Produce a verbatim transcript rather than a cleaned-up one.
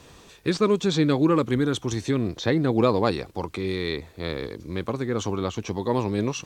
Esta noche se inaugura la primera exposición, se ha inaugurado, vaya, porque eh, me parece que era sobre las ocho, poco más o menos,